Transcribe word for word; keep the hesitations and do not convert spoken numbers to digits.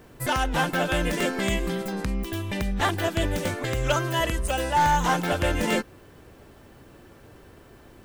Anta veni the queen, anta veni the queen, long ari tswalla, anta veni the